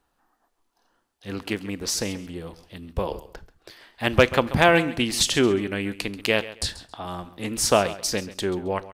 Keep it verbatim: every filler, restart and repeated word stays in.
It'll give me the same view in both. And by comparing these two, you know, you can get um, insights into what